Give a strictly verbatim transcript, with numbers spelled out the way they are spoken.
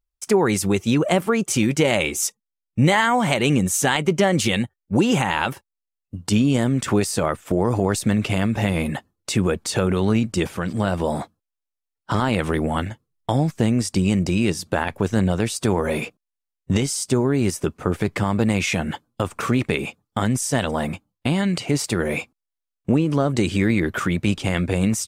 stories with you every two days. Now heading inside the dungeon, we have D M twists our Four Horsemen campaign to a totally different level. Hi everyone, All Things D and D is back with another story. This story is the perfect combination of creepy, unsettling, and history. We'd love to hear your creepy campaign stories.